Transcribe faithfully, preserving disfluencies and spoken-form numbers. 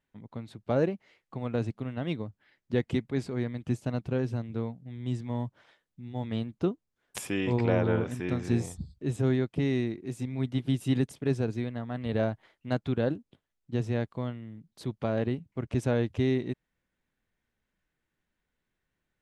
como con su padre, como lo hace con un amigo, ya que pues obviamente están atravesando un mismo momento Sí, o claro, sí, sí. entonces es obvio que es muy difícil expresarse de una manera natural, ya sea con su padre, porque sabe que